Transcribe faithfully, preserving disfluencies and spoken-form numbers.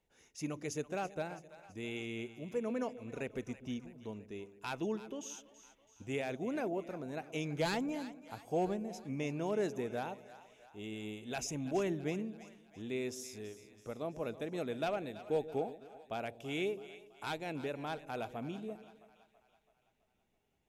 sino que se trata de un fenómeno repetitivo donde adultos de alguna u otra manera engañan a jóvenes menores de edad, eh, las envuelven, les, eh, perdón por el término, les lavan el coco para que hagan ver mal a la familia